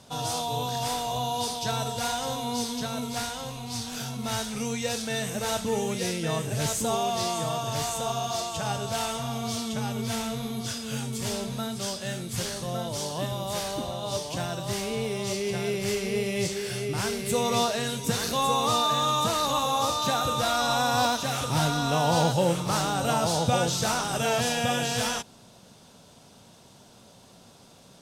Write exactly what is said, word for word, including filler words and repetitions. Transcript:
من روی مهربونیات حساب کردم تو منو انتخاب کردی، من تو رو انتخاب کردم. اللهم رب شهر